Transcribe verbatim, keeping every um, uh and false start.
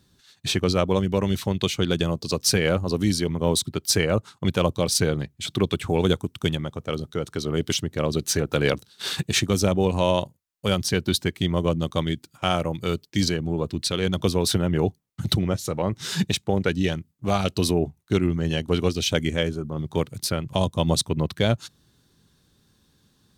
És igazából ami baromi fontos, hogy legyen ott az a cél, az a vízió, meg ahhoz kötött cél, amit el akarsz élni. És ha tudod, hogy hol vagy, akkor könnyen meghatározni a következő lépés, mi kell az, hogy célt elérd. És igazából, ha olyan célt tűzték ki magadnak, amit három, öt, tíz év múlva tudsz elérni, az valószínűleg nem jó, túl messze van, és pont egy ilyen változó körülmények, vagy gazdasági helyzetben, amikor egyszerűen alkalmazkodnod kell,